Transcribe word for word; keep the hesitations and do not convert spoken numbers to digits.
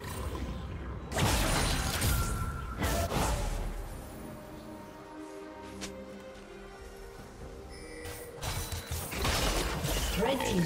Red team